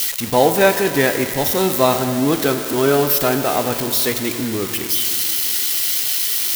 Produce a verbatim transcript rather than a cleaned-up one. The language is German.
Die Bauwerke der Epoche waren nur dank neuer Steinbearbeitungstechniken möglich.